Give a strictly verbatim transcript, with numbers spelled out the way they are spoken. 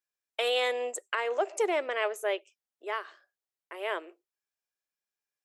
And I looked at him and I was like, yeah, I am.